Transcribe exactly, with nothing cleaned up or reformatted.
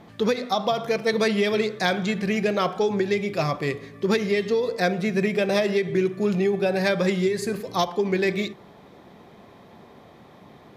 तो भाई अब बात करते हैं कि भाई ये वाली एम जी थ्री गन आपको मिलेगी कहाँ पे। तो भाई ये जो एम जी थ्री गन है ये बिल्कुल न्यू गन है भाई, ये सिर्फ आपको मिलेगी